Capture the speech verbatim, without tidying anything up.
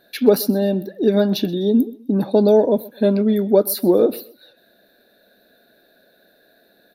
She was named Evangeline in honor of Henry Wadsworth.